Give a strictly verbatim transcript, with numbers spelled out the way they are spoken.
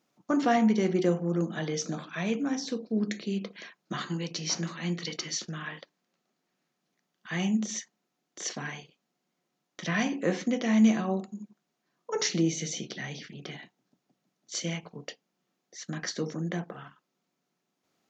Und weil mit der Wiederholung alles noch einmal so gut geht, machen wir dies noch ein drittes Mal. Eins, zwei, drei, öffne deine Augen und schließe sie gleich wieder. Sehr gut, das magst du wunderbar.